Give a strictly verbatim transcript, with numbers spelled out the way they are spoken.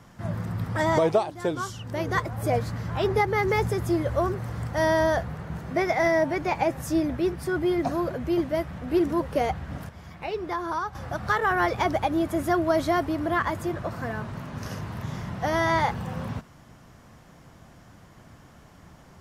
بيضاء الثلج. بيضاء الثلج. عندما ماتت الأم بدأت البنت بالبكاء. عندها قرر الأب أن يتزوج بامرأة أخرى.